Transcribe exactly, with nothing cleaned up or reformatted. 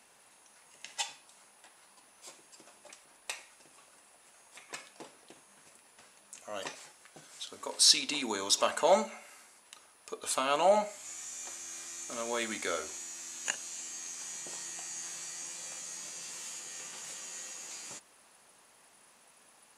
Right, so I've got the C D wheels back on, put the fan on, and away we go.